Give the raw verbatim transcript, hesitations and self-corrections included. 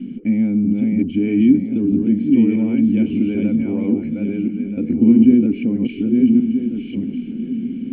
And uh, the Jays, there was a big storyline yesterday that broke, that is, that the Blue Jays are showing